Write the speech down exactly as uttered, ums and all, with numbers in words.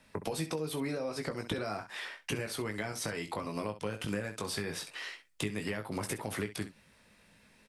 El propósito de su vida básicamente era tener su venganza y cuando no lo puede tener, entonces tiene, llega como este conflicto